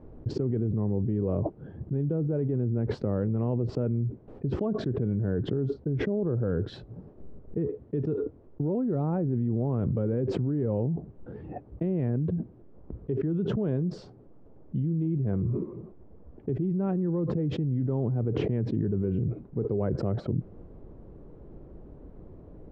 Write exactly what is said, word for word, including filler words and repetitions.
still get his normal velo. And then he does that again his next start, and then all of a sudden his flexor tendon hurts or his, his shoulder hurts. It, it's a, roll your eyes if you want, but it's real. And if you're the Twins, you need him. If he's not in your rotation, you don't have a chance at your division with the White Sox.